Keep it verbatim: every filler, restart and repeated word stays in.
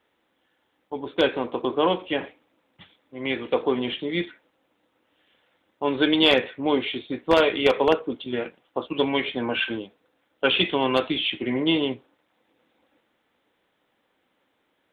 Выпускается он в такой коробке. Имеет вот такой внешний вид. Он заменяет моющие средства и ополаскиватели в посудомоечной машине. Рассчитан он на тысячи применений.